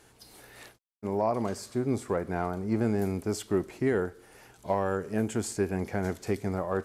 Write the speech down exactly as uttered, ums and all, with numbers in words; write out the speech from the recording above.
And a lot of my students right now, and even in this group here, are interested in kind of taking their art